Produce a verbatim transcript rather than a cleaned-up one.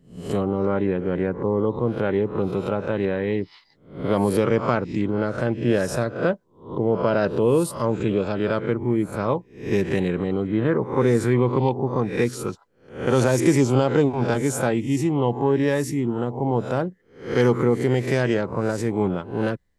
Yo no lo haría, yo haría todo lo contrario, de pronto trataría de, digamos, de repartir una cantidad exacta como para todos, aunque yo saliera perjudicado de tener menos dinero. Por eso digo como con contextos. Pero sabes que si es una pregunta que está difícil, no podría decidir una como tal, pero creo que me quedaría con la segunda, una